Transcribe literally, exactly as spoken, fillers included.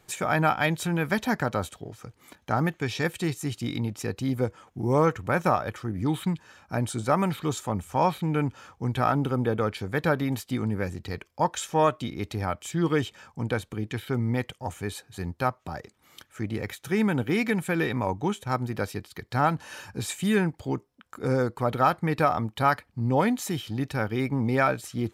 für eine einzelne Wetterkatastrophe. Damit beschäftigt sich die Initiative World Weather Attribution, ein Zusammenschluss von Forschenden, unter anderem der Deutsche Wetterdienst, die Universität Oxford, die E T H Zürich und das britische Met Office sind dabei. Für die extremen Regenfälle im August haben sie das jetzt getan. Es fielen pro äh, Quadratmeter am Tag neunzig Liter Regen, mehr als je